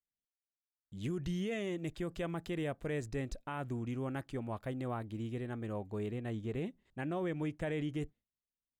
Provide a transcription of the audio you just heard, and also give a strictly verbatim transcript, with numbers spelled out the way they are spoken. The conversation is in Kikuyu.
U D A nĩkĩo kĩama kĩrĩa president athurirwo nakĩo mwaka-inĩ wa ngiri igĩrĩ na mĩrongo ĩrĩ na igĩrĩ na nowe mũikarĩri gĩtĩ.